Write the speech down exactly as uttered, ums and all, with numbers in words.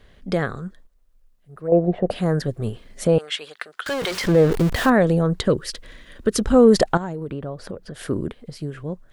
down and gravely shook hands with me, saying she had concluded to live entirely on toast, but supposed I would eat all sorts of food, as usual,